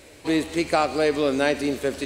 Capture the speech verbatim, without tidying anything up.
Peacock label in nineteen fifty.